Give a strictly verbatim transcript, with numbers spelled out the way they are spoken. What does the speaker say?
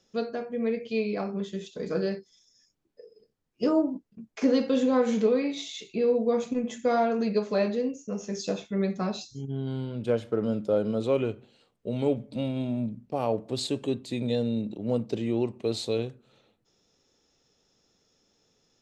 vou-te dar primeiro aqui algumas sugestões. Olha, eu que dei para jogar os dois, eu gosto muito de jogar League of Legends, não sei se já experimentaste. Hum, já experimentei, mas olha, o meu, hum, pá, o passeio que eu tinha, o anterior passei,